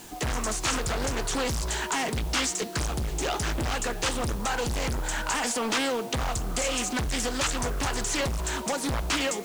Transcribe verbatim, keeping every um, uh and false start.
On my stomach, all in the twist. I had to dish the cup, yeah. Now I got those on the bottle, then I had some real dark days. Now things are looking real positive. Once you appeal,